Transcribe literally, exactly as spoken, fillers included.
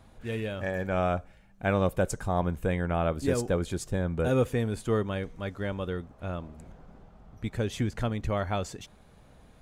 Yeah, yeah. And uh, I don't know if that's a common thing or not. I was yeah, just that was just him. But I have a famous story. My my grandmother, um, because she was coming to our house. She